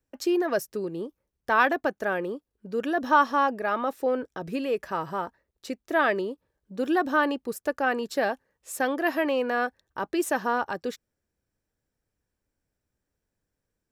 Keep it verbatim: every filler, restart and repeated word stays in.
प्राचीनवस्तूनि, ताडपत्राणि, दुर्लभाः ग्रामोफोन् अभिलेखाः, चित्राणि, दुर्लभानि पुस्तकानि च सङ्ग्रहणेन अपि सः अतुष्टः।